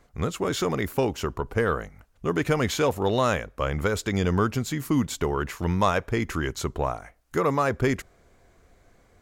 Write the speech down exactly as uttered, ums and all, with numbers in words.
And that's why so many folks are preparing. They're becoming self-reliant by investing in emergency food storage from My Patriot Supply. Go to My Patriot.